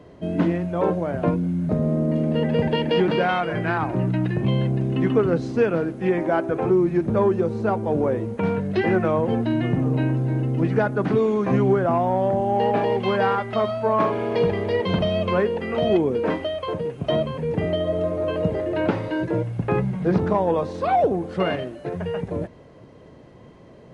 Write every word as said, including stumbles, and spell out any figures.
You ain't nowhere. You're down and out. You could have sit if you ain't got the blues. You throw yourself away. You know. When you got the blues, you went all where I come from, straight from the woods. It's called a soul train.